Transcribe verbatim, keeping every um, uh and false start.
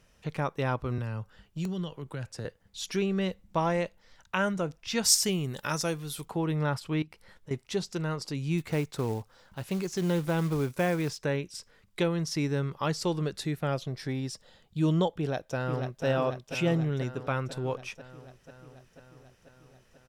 Check out the album now. You will not regret it. Stream it, buy it. And I've just seen, as I was recording last week, they've just announced a U K tour. I think it's in November with various dates. Go and see them. I saw them at two thousand Trees. You'll not be let down. Let down they are down, genuinely down, the band down, to watch.